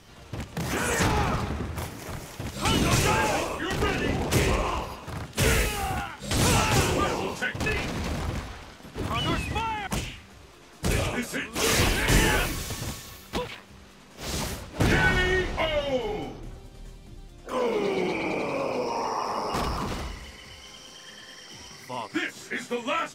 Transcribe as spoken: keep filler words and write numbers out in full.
This is the last